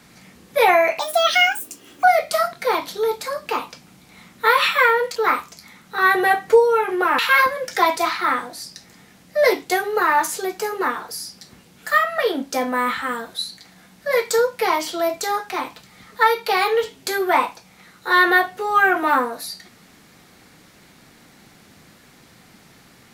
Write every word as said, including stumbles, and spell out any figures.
There is a house. Little cat, little cat. I haven't left. I'm a poor mouse. Haven't got a house. Little mouse, little mouse. Come into my house. Little cat, little cat. I cannot do it. I'm a poor mouse.